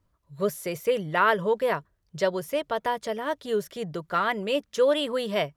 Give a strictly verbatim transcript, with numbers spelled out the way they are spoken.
गुस्से से लाल हो गया जब उसे पता चला कि उसकी दुकान में चोरी हुई है।